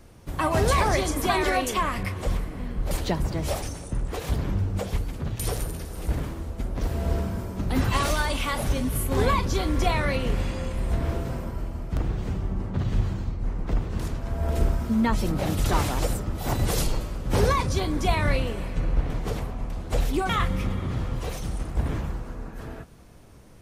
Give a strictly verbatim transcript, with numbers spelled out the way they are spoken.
Our turret is under attack. Justice. An ally has been slain. Legendary. Nothing can stop us. Legendary. You're back.